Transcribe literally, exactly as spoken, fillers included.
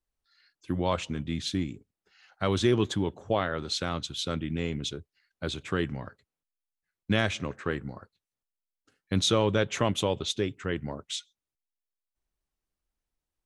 through Washington, D C, I was able to acquire the Sounds of Sunday name as a, as a trademark, national trademark. And so that trumps all the state trademarks.